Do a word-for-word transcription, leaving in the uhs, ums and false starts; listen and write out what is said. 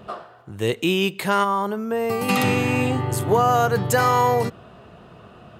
The economy is what I don't